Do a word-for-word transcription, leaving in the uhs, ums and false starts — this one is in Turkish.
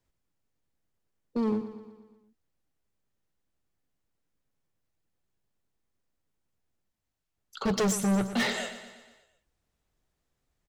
嗯Kocasını.